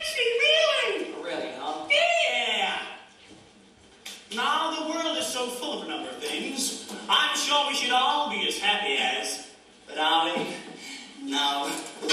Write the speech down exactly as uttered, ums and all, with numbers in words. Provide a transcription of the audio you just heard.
Really? Really, huh? Yeah! Now the world is so full of a number of things, I'm sure we should all be as happy as... But are we? No.